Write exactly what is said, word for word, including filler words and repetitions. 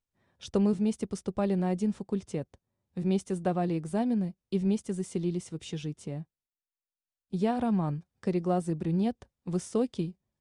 что мы вместе поступали на один факультет, вместе сдавали экзамены и вместе заселились в общежитие. Я Роман, кореглазый брюнет, высокий,